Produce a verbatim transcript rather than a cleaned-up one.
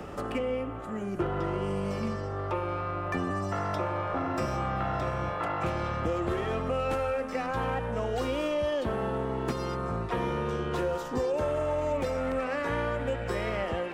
came through to me. The river got no wind, just roll around the bend.